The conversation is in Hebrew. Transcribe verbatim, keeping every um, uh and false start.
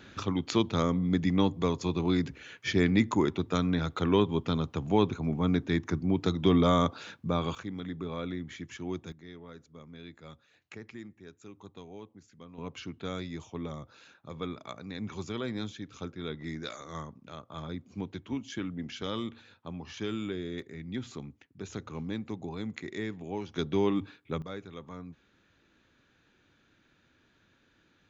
חלוצות המדינות בארצות הברית שהעניקו את אותן הקלות ואותן הטבות, וכמובן את ההתקדמות הגדולה בערכים הליברליים שאפשרו את הגיי רייטס באמריקה. קטלין תייצר כותרות מסיבה נורא פשוטה, היא יכולה. אבל אני, אני חוזר לעניין שהתחלתי להגיד, ההתמוטטות של ממשל המושל ניוסום בסקרמנטו גורם כאב ראש גדול לבית הלבן.